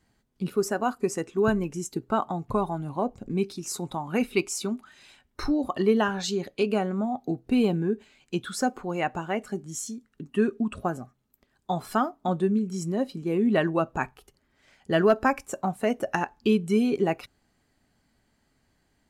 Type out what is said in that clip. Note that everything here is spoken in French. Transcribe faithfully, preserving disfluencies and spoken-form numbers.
Il faut savoir que cette loi n'existe pas encore en Europe, mais qu'ils sont en réflexion pour l'élargir également aux P M E, et tout ça pourrait apparaître d'ici deux ou trois ans. Enfin, en deux mille dix-neuf, il y a eu la loi Pacte. La loi Pacte, en fait, a aidé la